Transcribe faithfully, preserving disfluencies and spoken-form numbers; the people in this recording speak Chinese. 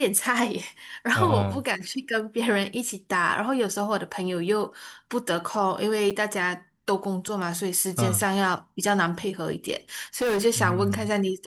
点菜耶，然后我不嗯敢去跟别人一起打，然后有时候我的朋友又不得空，因为大家都工作嘛，所以时间嗯上要比较难配合一点，所以我就想问看一嗯。下你